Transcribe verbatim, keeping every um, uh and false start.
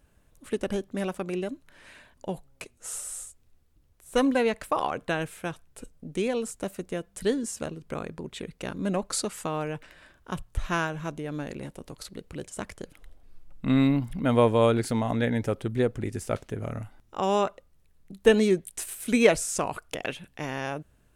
och flyttade hit med hela familjen. Och sen blev jag kvar därför att dels därför att jag trivs väldigt bra i Botkyrka, men också för att här hade jag möjlighet att också bli politiskt aktiv. Mm, men vad var liksom anledningen till att du blev politiskt aktiv här då? Ja, den är ju fler saker. Eh,